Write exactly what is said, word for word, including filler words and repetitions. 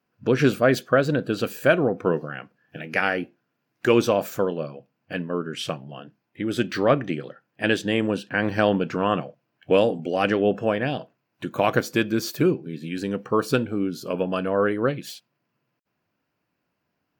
Bush is vice president. There's a federal program, and a guy goes off furlough and murders someone. He was a drug dealer, and his name was Angel Medrano. Well, Blodgett will point out, Dukakis did this too. He's using a person who's of a minority race.